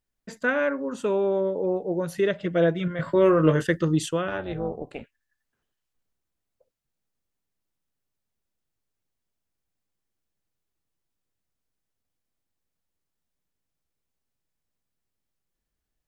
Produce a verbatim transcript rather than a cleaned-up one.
Star Wars o, o- o consideras que para ti es mejor los efectos visuales o, o qué?